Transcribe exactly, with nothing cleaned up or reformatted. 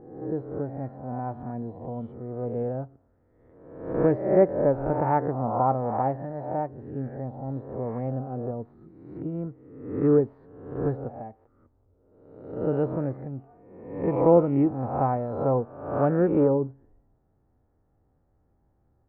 This was next to the mastermind who stole Cerebro data. Twist six says put the hackers on the bottom of the bystander stack. The scheme transforms to a random unveiled scheme. Do its twist effect. So this one is con control the mutant messiah. So when revealed,